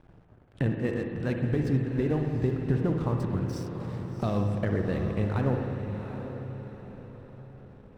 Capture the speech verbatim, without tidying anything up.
And it, it, like basically, they don't. They, there's no consequence of everything, and I don't.